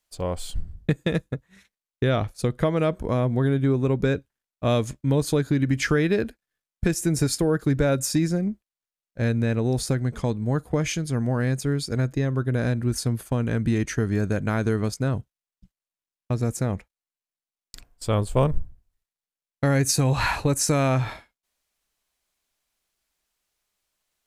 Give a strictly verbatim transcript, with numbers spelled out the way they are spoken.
Sauce. Yeah, so coming up, um, we're going to do a little bit of most likely to be traded, Pistons historically bad season, and then a little segment called more questions or more answers. And at the end, we're going to end with some fun N B A trivia that neither of us know. How's that sound? Sounds fun. All right, so let's... uh